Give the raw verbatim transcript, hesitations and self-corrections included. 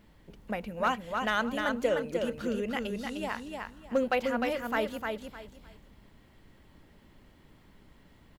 หมายถึงว่าน้ำที่มันเจิ่งอยู่ที่พื้นน่ะไอ้เหี้ยมึงไปทำให้ไฟที่